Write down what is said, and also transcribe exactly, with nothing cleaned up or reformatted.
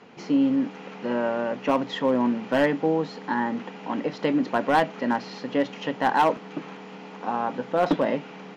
seen the Java tutorial on variables and on if statements by Brad, then I suggest you check that out. Uh, the first way